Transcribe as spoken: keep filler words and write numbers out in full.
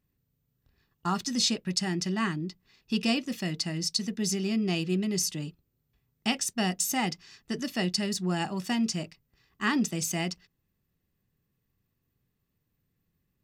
After the ship returned to land, he gave the photos to the Brazilian Navy Ministry. Experts said that the photos were authentic, and they said